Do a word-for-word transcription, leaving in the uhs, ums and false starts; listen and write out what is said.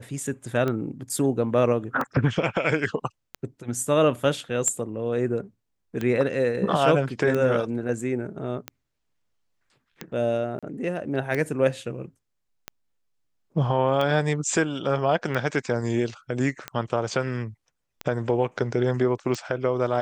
في ست فعلا بتسوق جنبها راجل. ايوه. كنت مستغرب فشخ يا اسطى، اللي هو ايه ده، ريال آه، عالم شوك تاني كده بقى. من الذين اه. فدي من الحاجات الوحشة برضه. ما هو يعني بس ال- انا معاك ان حته يعني الخليج، ما انت علشان يعني باباك كان تقريبا بيقبض فلوس حلوه وده